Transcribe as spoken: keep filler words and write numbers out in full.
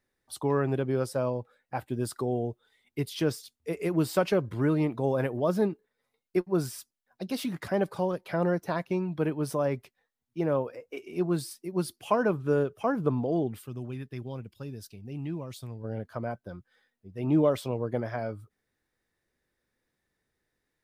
scorer in the W S L after this goal. It's just, it, it was such a brilliant goal. And it wasn't, it was, I guess you could kind of call it counterattacking, but it was like, you know, it, it was, it was part of the, part of the mold for the way that they wanted to play this game. They knew Arsenal were going to come at them. They knew Arsenal were going to have